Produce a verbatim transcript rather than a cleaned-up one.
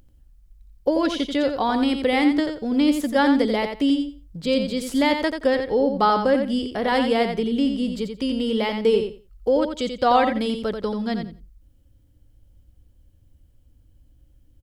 होश च औने परैंत्त उ'नें सघंद लैती जे जिसलै तक्कर ओह् बाबर गी हराइयै दिल्ली गी जित्ती नेईं लैंदे, ओह् चित्तौड़ नेईं परतोङन।